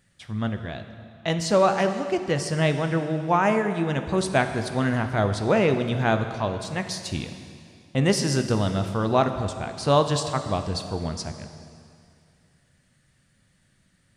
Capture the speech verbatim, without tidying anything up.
It's from undergrad. And so I look at this and I wonder, well, why are you in a postbac that's one and a half hours away when you have a college next to you? And this is a dilemma for a lot of postbacs. So I'll just talk about this for one second.